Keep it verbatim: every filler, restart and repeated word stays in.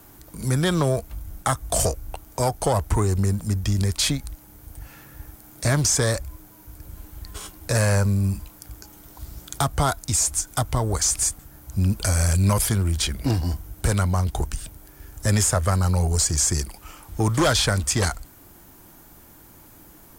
meneno akọ ọkọ apro me di n'achi em say um upper east upper west uh, northern region mm-hmm. Penamankobi any savannah no was say no odu Ashanti a